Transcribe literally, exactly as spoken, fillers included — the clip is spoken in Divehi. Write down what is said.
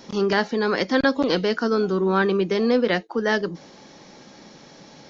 ހިނގައިފި ނަމަ އެތަނަކުން އެބޭކަލުން ދުރުވާނީ މި ދެންނެވި ރަތްކުލައިގެ